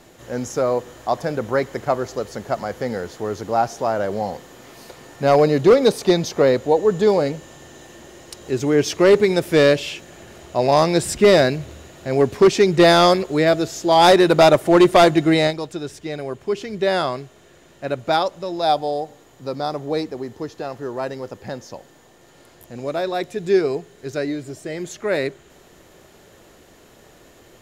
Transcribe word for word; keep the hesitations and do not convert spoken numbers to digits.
And so I'll tend to break the cover slips and cut my fingers, whereas a glass slide I won't. Now when you're doing the skin scrape, what we're doing is we're scraping the fish along the skin, and we're pushing down. We have the slide at about a forty-five degree angle to the skin, and we're pushing down at about the level, the amount of weight that we'd push down if we were writing with a pencil. And what I like to do is I use the same scrape